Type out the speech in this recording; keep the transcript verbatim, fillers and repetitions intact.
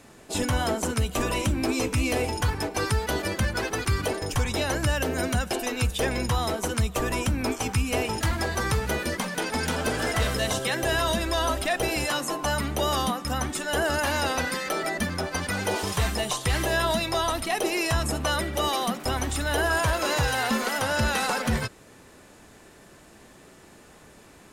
Çin ağzını köreyim gibi ey. Körgenlerine meftin iken bazını köreyim gibi ey. Devleşken de oymak gibi yazıdan baltamçılar. Devleşken de oymak gibi yazıdan baltamçılar.